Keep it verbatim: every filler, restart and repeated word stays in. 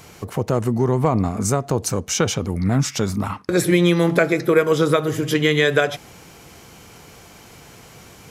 Kwota wygórowana za to, co przeszedł mężczyzna. To jest minimum takie, które może zadośćuczynienie dać.